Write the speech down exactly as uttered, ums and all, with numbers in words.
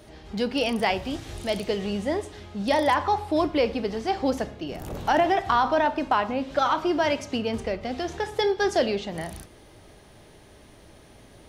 जो कि anxiety, medical reasons या लैक ऑफ फोरप्ले की वजह से हो सकती है। और अगर आप और आपके पार्टनर काफ़ी बार एक्सपीरियंस करते हैं तो इसका सिंपल सोल्यूशन है